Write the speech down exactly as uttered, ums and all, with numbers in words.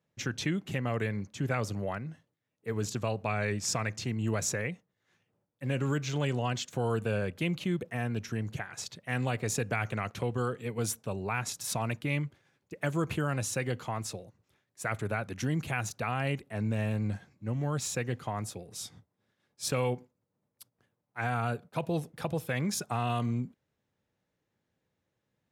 Adventure two came out in two thousand one. It was developed by Sonic Team U S A. And it originally launched for the GameCube and the Dreamcast. And like I said back in October, it was the last Sonic game to ever appear on a Sega console. Because after that, the Dreamcast died, and then no more Sega consoles. So a uh, couple couple things. Um,